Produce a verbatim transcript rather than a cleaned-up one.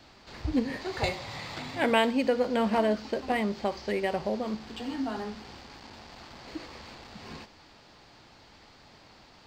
Okay. Never mind, he doesn't know how to sit by himself, so you gotta hold him. Put your hands on him.